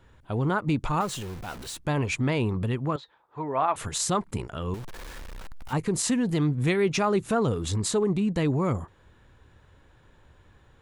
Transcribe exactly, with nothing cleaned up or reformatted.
I will not be positive about the Spanish Main, but it was hurrah for something, oh. I considered them very jolly fellows, and so indeed they were.